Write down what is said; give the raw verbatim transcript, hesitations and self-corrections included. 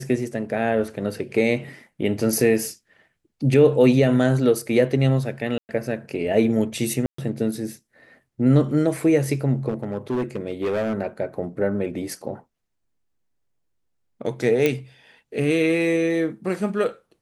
que sí están caros, que no sé qué. Y entonces yo oía más los que ya teníamos acá en la casa, que hay muchísimos, entonces no, no fui así como, como, como tú de que me llevaron acá a comprarme el disco. Ok. Eh, por ejemplo.